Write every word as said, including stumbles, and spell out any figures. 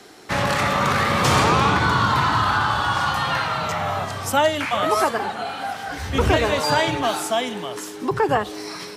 Sayılmaz. Bu kadar. Bu kadar. Sayılmaz, sayılmaz. Bu kadar.